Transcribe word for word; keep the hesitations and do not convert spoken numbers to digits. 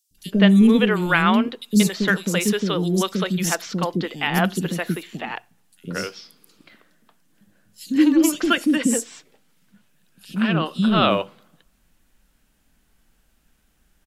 then move it around in a certain places so it looks like you have sculpted abs, but it's actually fat. Gross. It looks like this. I don't know.